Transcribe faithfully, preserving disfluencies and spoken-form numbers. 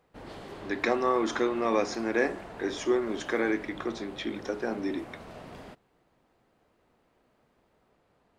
Dekanoa euskalduna bazen ere, ez zuen euskararekiko sentsibilitate handirik.